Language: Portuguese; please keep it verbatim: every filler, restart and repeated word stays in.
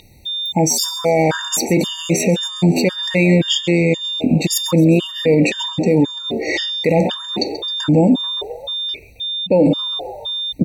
essa experiência que eu tenho de disponível de conteúdo gratuito, tá bom? Bom,